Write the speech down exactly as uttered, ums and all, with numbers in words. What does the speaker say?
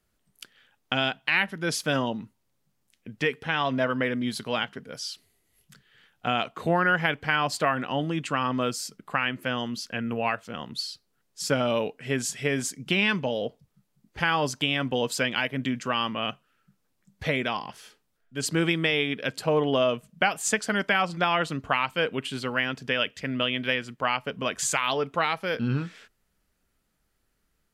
Uh, after this film, Dick Powell never made a musical after this. Uh, Coroner had Powell star in only dramas, crime films, and noir films. So his his gamble, Powell's gamble of saying I can do drama, paid off. This movie made a total of about six hundred thousand dollars in profit, which is around today like ten million dollars today as a profit, but like solid profit. Mm-hmm.